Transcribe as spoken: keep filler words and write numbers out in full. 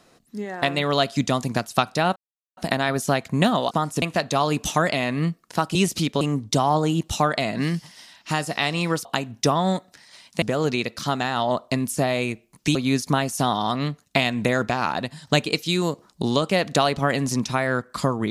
Yeah. And they were like, you don't think that's fucked up? And I was like, no. I think that Dolly Parton, fuck these people, Dolly Parton has any, res- I don't think the ability to come out and say, they used my song and they're bad. Like, if you look at Dolly Parton's entire career,